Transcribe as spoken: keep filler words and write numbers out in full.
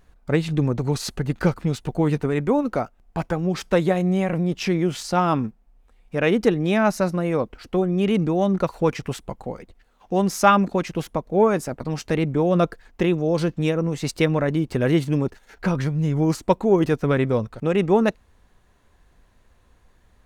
Родитель думает: да господи, как мне успокоить этого ребенка? Потому что я нервничаю сам. И родитель не осознает, что он не ребенка хочет успокоить. Он сам хочет успокоиться, потому что ребенок тревожит нервную систему родителя. Родитель думает: как же мне его успокоить, этого ребенка? Но ребенок